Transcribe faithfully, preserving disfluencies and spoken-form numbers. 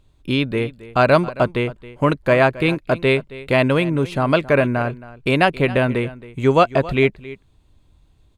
ਈ ਦੇ ਆਰੰਭ ਅਤੇ ਹੁਣ ਕਯਾਕਿੰਗ ਅਤੇ ਕੈਨੋਇੰਗ ਨੂੰ ਸ਼ਾਮਲ ਕਰਨ ਨਾਲ ਇਨ੍ਹਾਂ ਖੇਡਾਂ ਦੇ ਯੁਵਾ ਐਥਲੀਟ